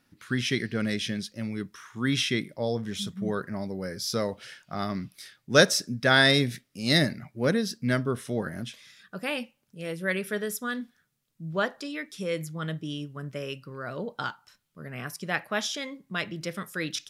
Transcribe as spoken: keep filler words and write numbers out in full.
Appreciate your donations, and we appreciate all of your support mm-hmm. in all the ways. So um, let's dive in. What is number four, Ange? Okay. You guys ready for this one? What do your kids want to be when they grow up? We're going to ask you that question. Might be different for each